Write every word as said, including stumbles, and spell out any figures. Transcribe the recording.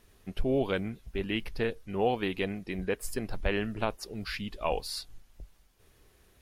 Mit neun Toren belegte Norwegen den letzten Tabellenplatz und schied aus.